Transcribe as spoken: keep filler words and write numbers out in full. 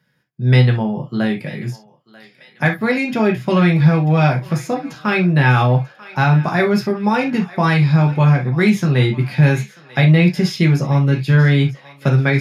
minimal logos. I've really enjoyed following her work for some time now, um, but I was reminded by her work recently because I noticed she was on the jury for the most